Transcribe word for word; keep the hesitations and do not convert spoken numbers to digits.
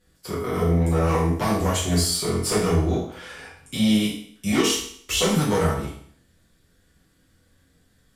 pan właśnie z C D U i już przed wyborami